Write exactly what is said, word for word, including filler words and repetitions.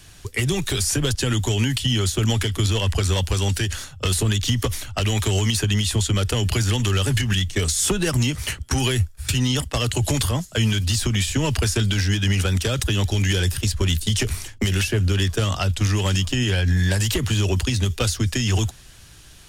Et donc Sébastien Lecornu qui, seulement quelques heures après avoir présenté son équipe, a donc remis sa démission ce matin au président de la République. Ce dernier pourrait finir par être contraint à une dissolution après celle de juillet deux mille vingt-quatre ayant conduit à la crise politique. Mais le chef de l'État a toujours indiqué, a indiqué à plusieurs reprises ne pas souhaiter y recourir.